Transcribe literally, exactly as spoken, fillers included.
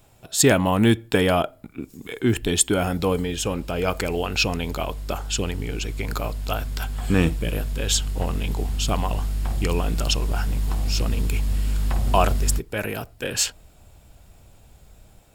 siellä mä oon nyt ja yhteistyöhän toimii Son, tai jakelu on Sonin kautta, Sony Musicin kautta, että niin. periaatteessa on niin kuin samalla jollain tasolla vähän niin kuin Soninkin artisti periaatteessa.